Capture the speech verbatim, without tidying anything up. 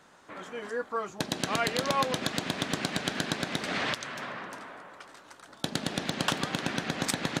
Let's do ear pros. All right, you're rolling.